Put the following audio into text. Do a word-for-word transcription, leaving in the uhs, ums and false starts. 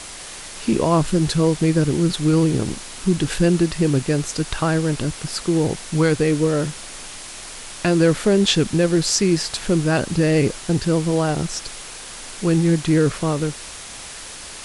He often told me that it was William who defended him against a tyrant at the school where they were, and their friendship never ceased from that day until the last, when your dear father